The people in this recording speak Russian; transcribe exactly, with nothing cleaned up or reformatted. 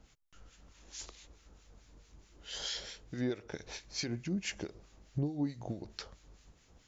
верка сердючка новый год